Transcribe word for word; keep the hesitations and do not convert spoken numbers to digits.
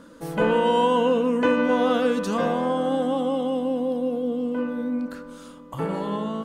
For my darling,